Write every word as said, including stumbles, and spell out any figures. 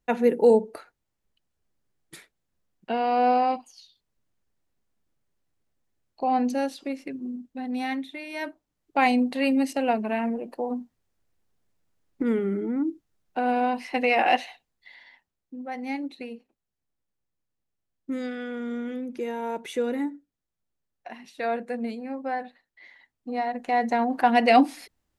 या फिर ओक? आ, कौन सा स्पीसी? बनियान ट्री या पाइन ट्री में से लग रहा है मेरे को। हम्म। आ, अरे यार, बनियान ट्री। हम्म क्या आप श्योर हैं? श्योर तो नहीं हूँ पर यार क्या जाऊं, कहाँ जाऊं?